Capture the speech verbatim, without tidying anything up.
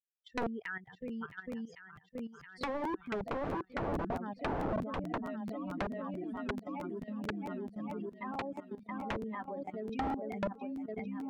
tree and tree and tree and tree and tree and